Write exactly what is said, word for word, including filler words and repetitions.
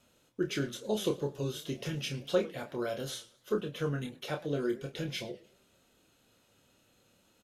Richards also proposed the tension plate apparatus for determining capillary potential.